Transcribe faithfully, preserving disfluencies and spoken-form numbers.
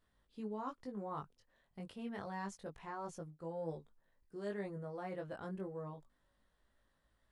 He walked and walked, and came at last to a palace of gold, glittering in the light of the underworld.